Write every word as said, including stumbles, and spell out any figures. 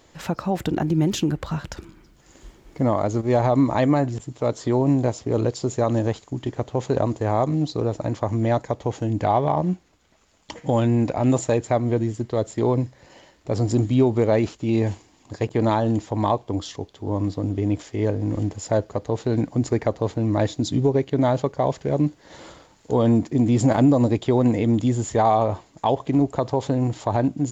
verkauft und an die Menschen gebracht? Genau, also wir haben einmal die Situation, dass wir letztes Jahr eine recht gute Kartoffelernte haben, sodass einfach mehr Kartoffeln da waren. Und andererseits haben wir die Situation, dass uns im Bio-Bereich die regionalen Vermarktungsstrukturen so ein wenig fehlen und deshalb Kartoffeln, unsere Kartoffeln meistens überregional verkauft werden und in diesen anderen Regionen eben dieses Jahr auch genug Kartoffeln vorhanden